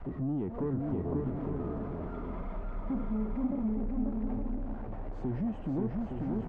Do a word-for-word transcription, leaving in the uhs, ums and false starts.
ni école qui école. C'est juste une autre, juste une autre.